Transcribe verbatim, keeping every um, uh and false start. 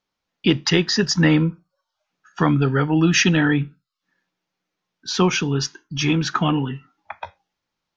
It takes its name from the revolutionary socialist James Connolly.